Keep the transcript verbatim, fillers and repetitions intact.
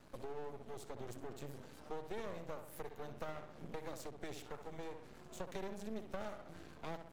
do pescador esportivo poder ainda frequentar, pegar seu peixe para comer, só queremos limitar a